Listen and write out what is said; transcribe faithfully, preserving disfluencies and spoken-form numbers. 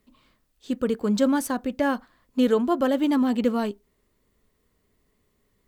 இப்படி கொஞ்சமா சாப்பிட்டா நீ ரொம்ப பலவீனமாகிடுவாய்.